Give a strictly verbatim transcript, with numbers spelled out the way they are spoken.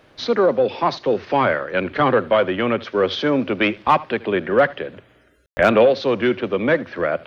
Considerable hostile fire encountered by the units were assumed to be optically directed, and also due to the MiG threat,